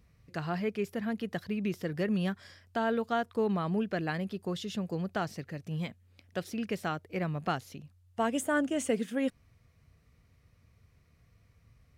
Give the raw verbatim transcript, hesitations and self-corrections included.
कहा है कि इस तरह की तखरीबी सरगर्मियाँ ताल्लुकात को मामूल पर लाने की कोशिशों को मुतासिर करती हैं। तफसील के साथ इरम अब्बासी। पाकिस्तान के सेक्रेटरी